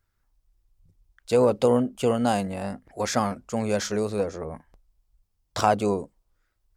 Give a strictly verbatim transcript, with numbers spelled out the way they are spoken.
结果都是就是那一年我上中学十六岁的时候，他就